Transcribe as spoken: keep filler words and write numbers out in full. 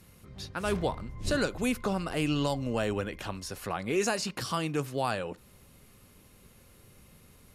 And I won. So look, we've gone a long way when it comes to flying. It is actually kind of wild.